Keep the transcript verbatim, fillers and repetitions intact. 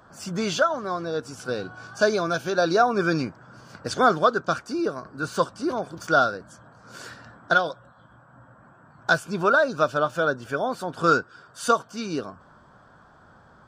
Si déjà on est en Eretz Israël, ça y est, on a fait l'Aliyah, on est venu. Est-ce qu'on a le droit de partir, de sortir en Chutz La'aretz? Alors, à ce niveau-là, il va falloir faire la différence entre sortir